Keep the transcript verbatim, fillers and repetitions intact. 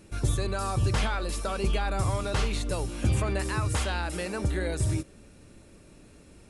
Send her off to college, thought he got her on a leash though. From the outside, man, them girls be